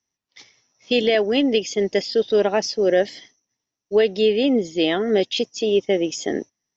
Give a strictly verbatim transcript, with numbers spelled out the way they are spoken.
Tilawin deg-sent ad sutureɣ asuref, wagi d inzi mačči d tiyita deg-sen.